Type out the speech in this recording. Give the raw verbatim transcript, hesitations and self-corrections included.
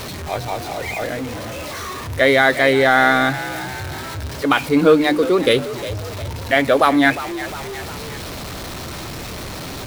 Thôi thôi thôi thôi ấy. Cây cây cái bạch thiên hương nha cô chú anh chị, đang trổ bông nha.